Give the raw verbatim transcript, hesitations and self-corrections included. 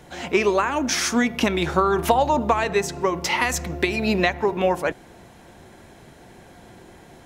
A loud shriek can be heard, followed by this grotesque baby necromorph